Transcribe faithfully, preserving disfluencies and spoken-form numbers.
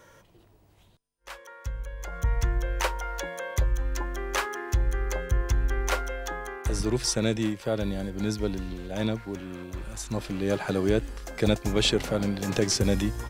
الظروف السنة دي فعلا يعني بالنسبة للعنب والأصناف اللي هي الحلويات كانت مبشر فعلا للإنتاج السنة دي.